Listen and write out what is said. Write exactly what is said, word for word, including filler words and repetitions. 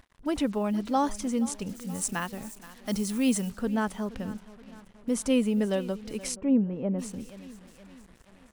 Winterbourne had lost his instinct in this matter, and his reason could not help him. Miss Daisy Miller looked extremely innocent.